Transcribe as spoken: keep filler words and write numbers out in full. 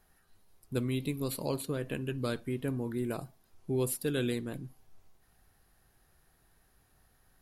The meeting was also attended by Peter Mogila, who was still a layman.